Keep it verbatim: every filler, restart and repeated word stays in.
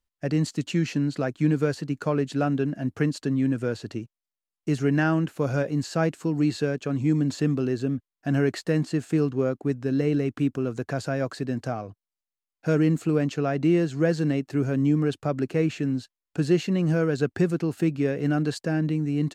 at institutions like University College London and Princeton University, is renowned for her insightful research on human symbolism and her extensive fieldwork with the Lele people of the Kasai Occidental. Her influential ideas resonate through her numerous publications, positioning her as a pivotal figure in understanding the